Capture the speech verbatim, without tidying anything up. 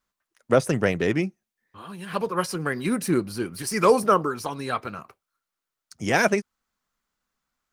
Wrestling Brain, baby. Oh yeah, how about the Wrestling Brain YouTube Zooms? You see those numbers on the up and up? Yeah, I think